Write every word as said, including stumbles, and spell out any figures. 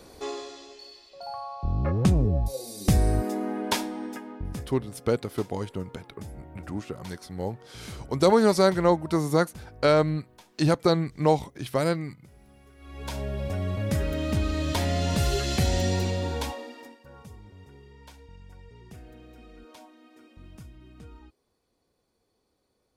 Tot ins Bett, dafür brauche ich nur ein Bett und eine Dusche am nächsten Morgen. Und da muss ich noch sagen, genau, gut, dass du sagst, ähm, ich habe dann noch, ich war dann